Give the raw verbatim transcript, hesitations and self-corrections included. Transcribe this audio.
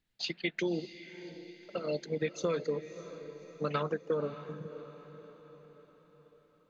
চিকি two তুমি দেখছো হয়তো, বা নাও দেখতে পারো।